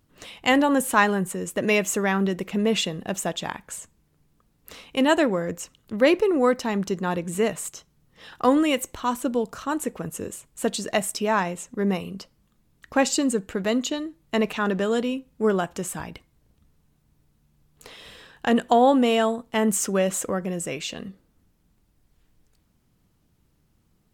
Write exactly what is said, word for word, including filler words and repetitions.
and on the silences that may have surrounded the commission of such acts. In other words, rape in wartime did not exist. Only its possible consequences, such as S T Is, remained. Questions of prevention and accountability were left aside. An all-male and Swiss organization.